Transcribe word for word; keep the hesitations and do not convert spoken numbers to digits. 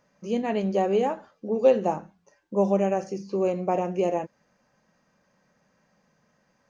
Handienaren jabea Google da, gogorarazi zuen Barandiaran.